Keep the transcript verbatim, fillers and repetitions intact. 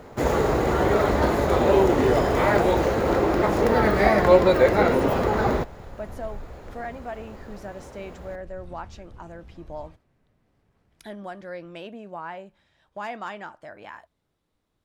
But so, for anybody who's at a stage where they're watching other people and wondering maybe why, why am I not there yet?